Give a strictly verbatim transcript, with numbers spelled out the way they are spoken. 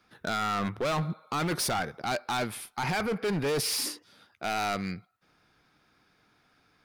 Um, well, I'm excited. I, I've I haven't been this um,